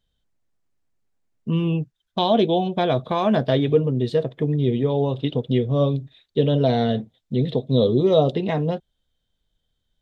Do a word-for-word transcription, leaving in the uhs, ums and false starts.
Ừm, khó thì cũng không phải là khó nè, tại vì bên mình thì sẽ tập trung nhiều vô kỹ thuật nhiều hơn, cho nên là những cái thuật ngữ ờ, tiếng Anh á